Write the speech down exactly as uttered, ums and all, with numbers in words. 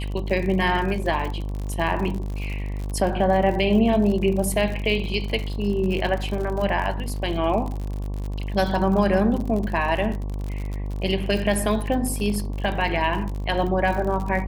tipo, terminar a amizade, sabe? Só que ela era bem minha amiga e você acredita que ela tinha um namorado espanhol, ela tava morando com um cara, ele foi pra São Francisco trabalhar, ela morava num apartamento